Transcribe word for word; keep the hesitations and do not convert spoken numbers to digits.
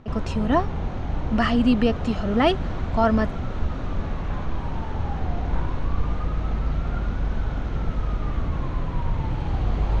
थियो र बाहिरी व्यक्तिहरूलाई कर्म